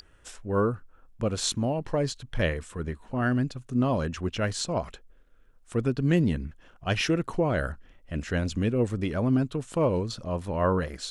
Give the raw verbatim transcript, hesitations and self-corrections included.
were but a small price to pay for the acquirement of the knowledge which I sought. For the dominion I should acquire and transmit over the elemental foes of our race.